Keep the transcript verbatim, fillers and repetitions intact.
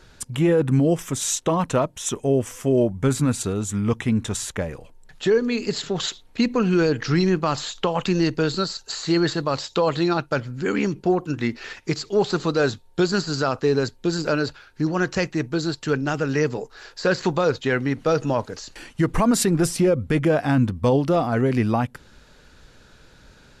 geared more for startups or for businesses looking to scale? Jeremy, it's for people who are dreaming about starting their business, serious about starting out, but very importantly, it's also for those businesses out there, those business owners who want to take their business to another level. So it's for both, Jeremy, both markets. You're promising this year bigger and bolder. I really like